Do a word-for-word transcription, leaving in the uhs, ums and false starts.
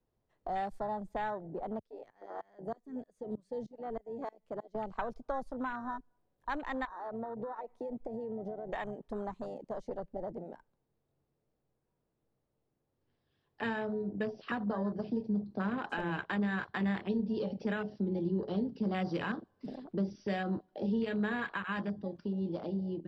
فرنسا، بأنك ذاتا مسجلة لديها كراجال حاولت التواصل معها أم أن موضوعك ينتهي مجرد أن تمنحي تأشيرة بلد ما؟ بس حابة أوضح لك نقطة. أنا أنا عندي اعتراف من اليو إن كلاجئة، بس هي ما أعادت توطيني لأي